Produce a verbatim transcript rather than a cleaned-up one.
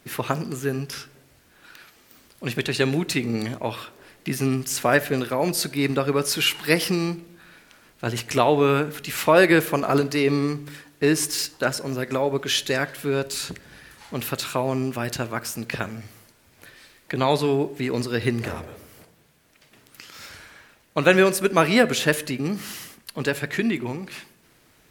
die vorhanden sind. Und ich möchte euch ermutigen, auch diesen Zweifeln Raum zu geben, darüber zu sprechen, weil ich glaube, die Folge von allem dem ist, dass unser Glaube gestärkt wird und Vertrauen weiter wachsen kann. Genauso wie unsere Hingabe. Und wenn wir uns mit Maria beschäftigen und der Verkündigung,